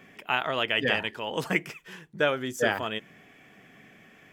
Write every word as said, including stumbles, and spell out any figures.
are like identical. Yeah. Like that would be so yeah. funny.